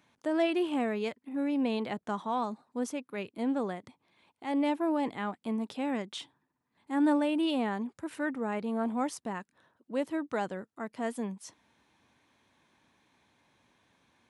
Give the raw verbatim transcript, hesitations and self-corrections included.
The Lady Harriet, who remained at the Hall, was a great invalid, and never went out in the carriage, and the Lady Anne preferred riding on horseback with her brother or cousins.